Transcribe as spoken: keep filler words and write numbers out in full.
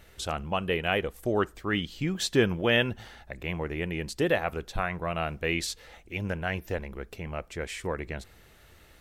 On Monday night, a four three Houston win, a game where the Indians did have the tying run on base in the ninth inning, but came up just short against